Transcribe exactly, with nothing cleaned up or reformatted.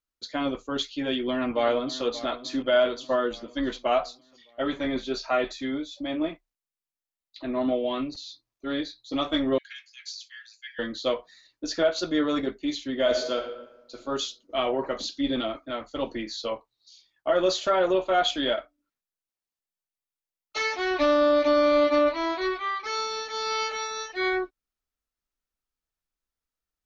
It's kind of the first key that you learn on violin, so it's not too bad as far as the finger spots. Everything is just high twos mainly, and normal ones, threes. So nothing real complex as far as fingering. So this could actually be a really good piece for you guys to to first uh, work up speed in a in a fiddle piece. So, all right, let's try it a little faster yet.